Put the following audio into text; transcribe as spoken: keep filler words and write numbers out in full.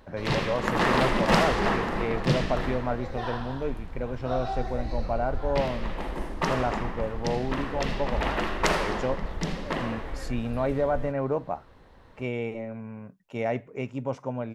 Pedido dos segundas jornadas, que fue los partidos más vistos del mundo y creo que solo se pueden comparar con, con la Super Bowl y con poco más. De hecho, si no hay debate en Europa, que, que hay equipos como el